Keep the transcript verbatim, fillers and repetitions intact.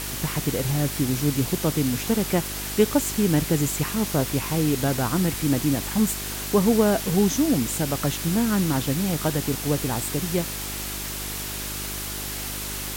مكافحة الإرهاب في وجود خطة مشتركة لقصف مركز الصحافة في حي باب عمر في مدينة حمص، وهو هجوم سبق اجتماعا مع جميع قادة القوات العسكرية